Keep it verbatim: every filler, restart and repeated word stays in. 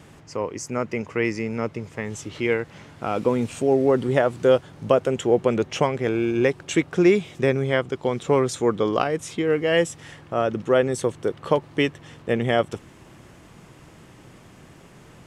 So it's nothing crazy, nothing fancy here. Uh, going forward, we have the button to open the trunk electrically. Then we have the controls for the lights here, guys. Uh, the brightness of the cockpit. Then we have the